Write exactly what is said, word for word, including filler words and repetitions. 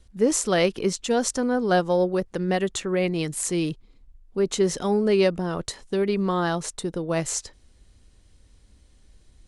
This lake is just on a level with the Mediterranean Sea, which is only about thirty miles to the west.